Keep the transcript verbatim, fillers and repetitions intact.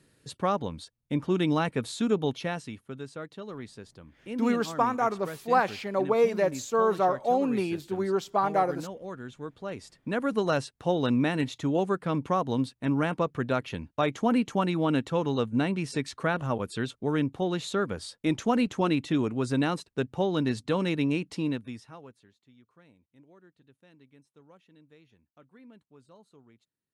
problems, including lack of suitable chassis for this artillery system. Do we respond out of the flesh in a way that serves our own needs? Do we respond out of the... No orders were placed. Nevertheless, Poland managed to overcome problems and ramp up production. By twenty twenty-one, a total of ninety-six Crab howitzers were in Polish service. In twenty twenty-two, it was announced that Poland is donating eighteen of these howitzers to Ukraine in order to defend against the Russian invasion. Agreement was also reached